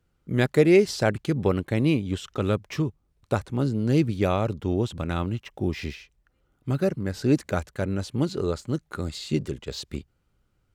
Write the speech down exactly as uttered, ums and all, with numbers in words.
مےٚ کرییہ سڑکہ بۄنہٕ کنہ یُس کلب چھ تتھ منٛز نٔوۍ یار دوس بناونٕچ کوشش، مگر مےٚ سۭتۍ کتھ کرنس منٛز ٲس نہٕ کٲنسہ دلچسپی۔